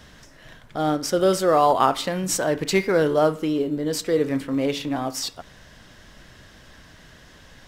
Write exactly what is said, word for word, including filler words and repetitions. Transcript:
Um, so those are all options. I particularly love the administrative information ops.